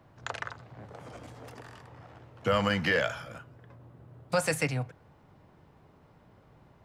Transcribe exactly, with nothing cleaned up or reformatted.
Estamos em guerra. Você seria o